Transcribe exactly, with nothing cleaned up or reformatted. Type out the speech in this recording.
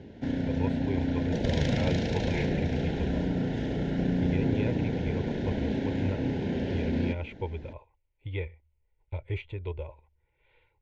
Rozłoskują to wesoło kraj, powojennych kwitów. Je nejaký výrok od Hospodina Jeremiáš povedal. Je. A ešte dodal.